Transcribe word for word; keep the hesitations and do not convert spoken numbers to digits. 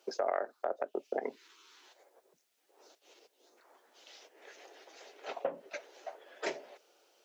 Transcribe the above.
are, that type of thing.